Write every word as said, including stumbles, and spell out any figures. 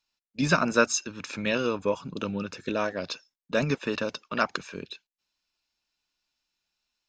Dieser Ansatz wird für mehrere Wochen oder Monate gelagert, dann gefiltert und abgefüllt.